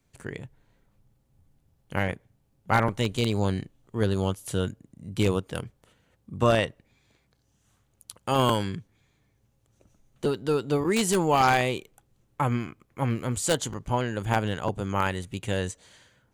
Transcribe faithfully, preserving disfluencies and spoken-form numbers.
Korea. Alright. I don't think anyone really wants to deal with them. But um the the the reason why I'm I'm I'm such a proponent of having an open mind is because